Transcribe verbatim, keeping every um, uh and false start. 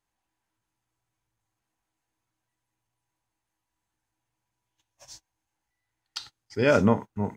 So yeah, not not